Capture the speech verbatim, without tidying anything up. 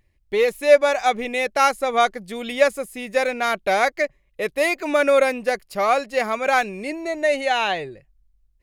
पेशेवर अभिनेतासभक Julius Caesar नाटक एतेक मनोरञ्जक छल जे हमरा निन्न नहि आयल।